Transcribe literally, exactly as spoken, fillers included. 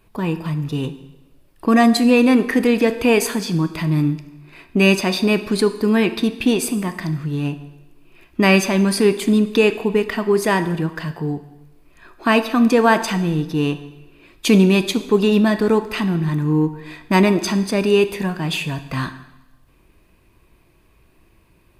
과의 관계, 고난 중에는 그들 곁에 서지 못하는 내 자신의 부족 등을 깊이 생각한 후에 나의 잘못을 주님께 고백하고자 노력하고 화이트 형제와 자매에게 주님의 축복이 임하도록 탄원한 후 나는 잠자리에 들어가 쉬었다.